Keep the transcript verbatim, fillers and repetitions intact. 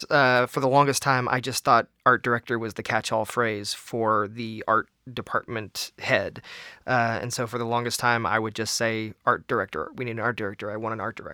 uh, for the longest time, I just thought art director was the catch-all phrase for the art department head. Uh, and so for the longest time, I would just say art director. We need an art director. I want an art director.